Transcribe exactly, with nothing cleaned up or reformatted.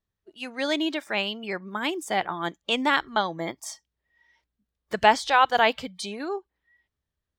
you really need to frame your mindset on, in that moment, the best job that I could do